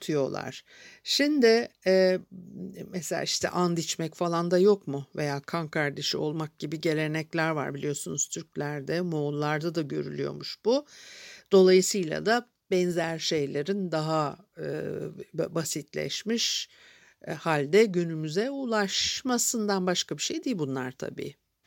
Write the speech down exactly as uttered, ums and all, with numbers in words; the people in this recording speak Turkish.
tutuyorlar. Şimdi e, mesela işte and içmek falan da yok mu? Veya kan kardeşi olmak gibi gelenekler var biliyorsunuz Türklerde, Moğollarda da görülüyormuş bu. Dolayısıyla da benzer şeylerin daha e, basitleşmiş e, halde günümüze ulaşmasından başka bir şey değil bunlar tabii.